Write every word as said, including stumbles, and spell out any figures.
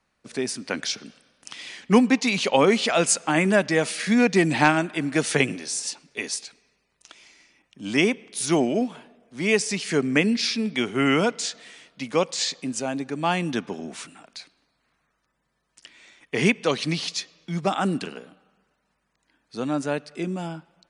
Auf diesem Dankeschön. Nun bitte ich euch als einer, der für den Herrn im Gefängnis ist. Lebt so, wie es sich für Menschen gehört, die Gott in seine Gemeinde berufen hat. Erhebt euch nicht über andere, sondern seid immer